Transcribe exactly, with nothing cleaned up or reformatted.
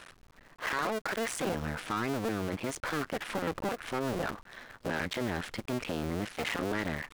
How could a sailor find room in his pocket for a portfolio large enough to contain an official letter?